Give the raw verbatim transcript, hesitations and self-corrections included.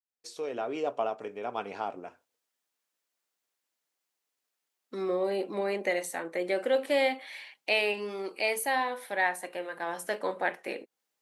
Esto de la vida para aprender a manejarla. Muy, muy interesante. Yo creo que en esa frase que me acabas de compartir,